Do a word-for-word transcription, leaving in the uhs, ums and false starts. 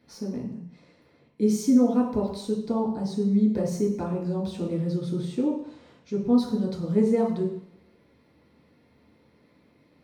semaine. Et si l'on rapporte ce temps à celui passé, par exemple, sur les réseaux sociaux, je pense que notre réserve de